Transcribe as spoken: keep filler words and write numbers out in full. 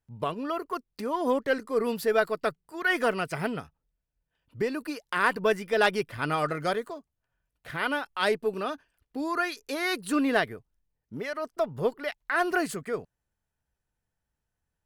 बङ्गलोरको त्यो होटलको रुम सेवाको त कुरै गर्न चाहन्नँ। बेलुकी आठ बजीका लागि खाना अर्डर गरेको, खाना आइपुग्न पुरै एक जुनी लाग्यो। मेरो त भोकले आन्द्रै सुक्यो।